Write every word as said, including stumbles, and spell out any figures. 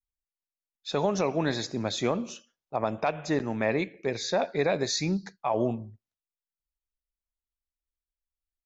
Segons algunes estimacions, l'avantatge numèric persa era de cinc a un.